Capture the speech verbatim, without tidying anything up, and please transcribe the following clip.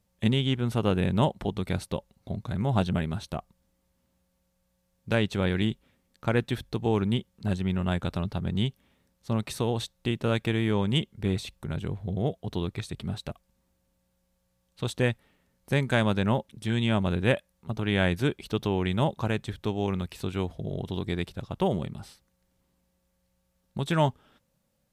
Any Given Saturday のポッドキャスト、今回も始まりました。だいいちわよりカレッジフットボールに馴染みのない方のために、その基礎を知っていただけるようにベーシックな情報をお届けしてきました。そして前回までのじゅうにわまでで、まあ、とりあえず一通りのカレッジフットボールの基礎情報をお届けできたかと思います。もちろん